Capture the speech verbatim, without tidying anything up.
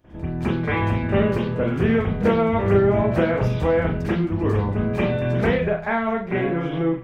The little girl that swam to the world made the alligators look.